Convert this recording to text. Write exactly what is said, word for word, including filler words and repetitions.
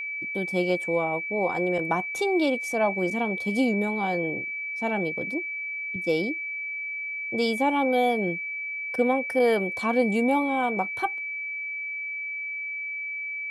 또 되게 좋아하고 아니면 마틴 게릭스라고 이 사람 되게 유명한 사람이거든? 디제이. 근데 이 사람은 그만큼 다른 유명한 막 팝